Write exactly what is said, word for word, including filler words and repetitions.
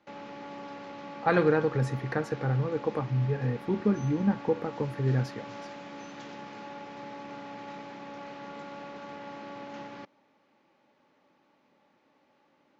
Ha logrado clasificarse para nueve Copas Mundiales de Fútbol y una Copa Confederaciones.